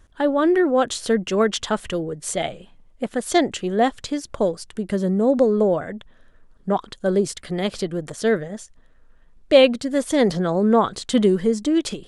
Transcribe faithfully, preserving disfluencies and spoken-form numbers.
I wonder what Sir George Tufto would say if a sentry left his post because a noble lord, not the least connected with the service, begged the sentinel not to do his duty.